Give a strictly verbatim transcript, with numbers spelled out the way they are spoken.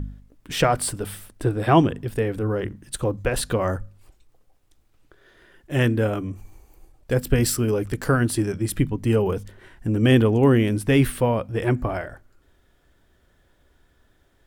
shots to the to the helmet if they have the right. It's called Beskar, and um, that's basically like the currency that these people deal with. And the Mandalorians, they fought the Empire.